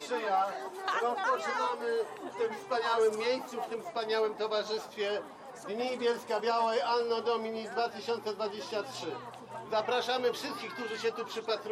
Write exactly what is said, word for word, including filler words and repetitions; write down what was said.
Szyja, rozpoczynamy w tym wspaniałym miejscu, w tym wspaniałym towarzystwie Dni Bielska-Białej Anno Domini dwa tysiące dwadzieścia trzy. Zapraszamy wszystkich, którzy się tu przypatrują.